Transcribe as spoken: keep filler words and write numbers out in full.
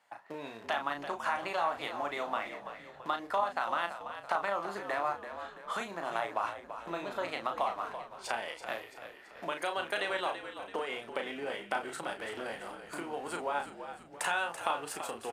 แต่มันทุกครั้งที่เราเห็นโมเดลใหม่มันก็สามารถทำให้เรารู้สึกได้ว่าเฮ้ยมันอะไรวะมึงไม่เคยเห็นมาก่อนวะใช่ใช่มันก็มันก็ได้ไว้หลอกตัวเองไปเรื่อยๆตามยุคสมัยไปเรื่อยเนาะคือผมรู้สึกว่าถ้าความรู้สึกส่วนตัว